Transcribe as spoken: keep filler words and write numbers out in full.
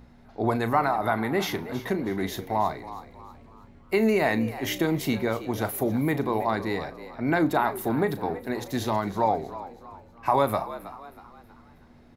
or when they ran out of ammunition and couldn't be resupplied. In the end, the Sturmtiger was a formidable idea, and no doubt formidable in its designed role. However,